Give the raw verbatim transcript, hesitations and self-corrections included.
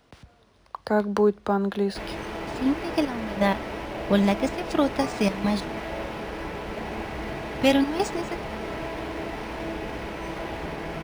как будет по английски siempre que la humedad con la que se frota sea mayor, pero no es necesario.